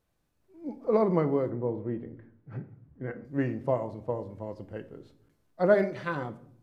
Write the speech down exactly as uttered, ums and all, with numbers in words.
A lot of my work involves reading, you know, reading files and files and files of papers. I don't have